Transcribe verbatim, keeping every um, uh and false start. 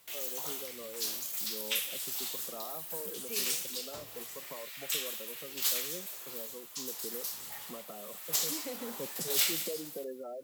Yo aquí estoy por trabajo, no estoy haciendo nada, pues por favor, como que guardemos las distancias, o sea, eso me tiene matado. Estoy súper interesado.